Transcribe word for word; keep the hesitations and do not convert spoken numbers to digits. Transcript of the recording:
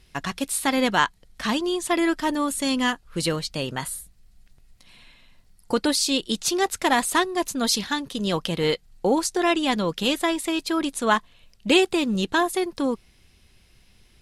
可決されれば解任される可能性が浮上しています。今年いちがつからさんがつの四半期におけるオーストラリアの経済成長率は れいてんにパーセント を